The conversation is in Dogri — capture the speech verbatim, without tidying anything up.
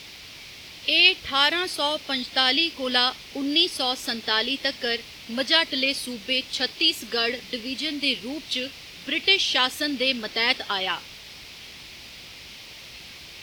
एह् ठारां सौ पंजताली कोला उन्नी सौ संताली तक्कर मझाटले सूबे छत्तीसगढ़ डिवीजन दे रूप च ब्रिटिश शासन दे मतैह्त आया।